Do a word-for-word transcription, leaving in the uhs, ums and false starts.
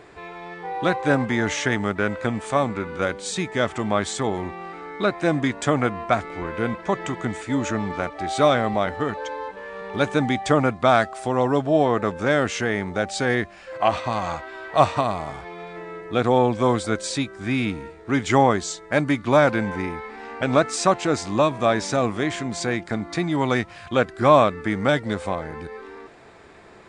Let them be ashamed and confounded that seek after my soul. Let them be turned backward and put to confusion that desire my hurt. Let them be turned back for a reward of their shame that say, Aha, aha. Let all those that seek thee rejoice and be glad in thee. And let such as love thy salvation say continually, Let God be magnified.